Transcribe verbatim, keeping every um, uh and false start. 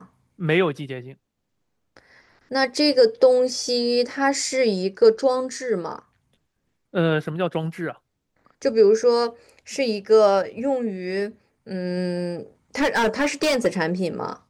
没有季节性。那这个东西它是一个装置吗？呃，什么叫装置啊？就比如说是一个用于，嗯，它啊，它是电子产品吗？